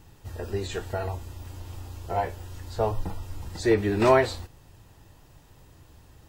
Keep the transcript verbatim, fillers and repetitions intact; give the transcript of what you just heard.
at least your fennel. Alright, so saved you the noise.